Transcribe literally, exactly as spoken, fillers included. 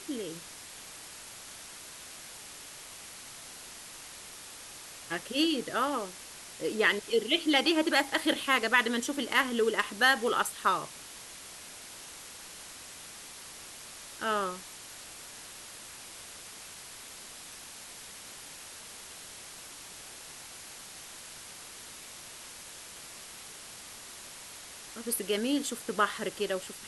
ليه؟ اكيد اه. يعني الرحلة دي هتبقى في اخر حاجة بعد ما نشوف الاهل والاحباب والاصحاب. اه. آه، بس جميل، شفت بحر كده وشفت